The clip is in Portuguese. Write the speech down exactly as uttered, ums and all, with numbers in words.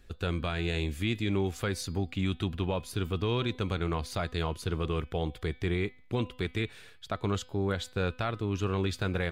Também em vídeo no Facebook e YouTube do Observador e também no nosso site em observador ponto pt. Está connosco esta tarde o jornalista André